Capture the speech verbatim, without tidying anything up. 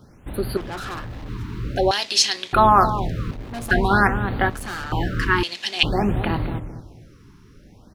สุดๆแล้วค่ะแต่ว่าดิฉันก็ไม่สามารถรักษาใครในแผนกได้เหมือนกัน